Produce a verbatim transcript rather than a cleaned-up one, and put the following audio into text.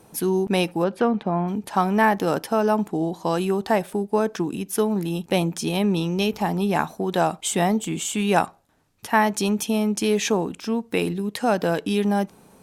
驻美国总统唐纳德·特朗普和犹太复国主义总理本杰明·内塔尼亚胡的选举需要。他今天接受驻贝鲁特的伊尔纳